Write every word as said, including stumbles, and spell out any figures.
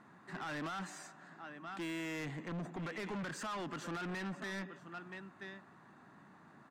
Además, Además que hemos he conversado personalmente, personalmente